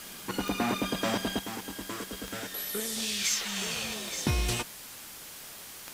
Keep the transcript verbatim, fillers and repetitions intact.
Release me.